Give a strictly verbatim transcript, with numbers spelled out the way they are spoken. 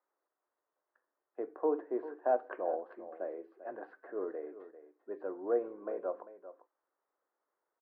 He put his headcloth in place and secured it with a ring made of